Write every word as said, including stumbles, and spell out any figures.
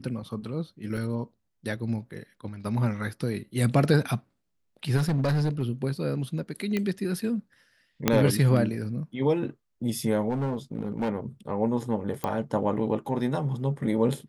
entre nosotros y luego ya como que comentamos al resto y, y aparte, a- quizás en base a ese presupuesto hagamos una pequeña investigación y ver Claro, si es y, válido, ¿no? igual, y si a algunos, no- bueno, a algunos no le falta o algo, igual coordinamos, ¿no? Porque igual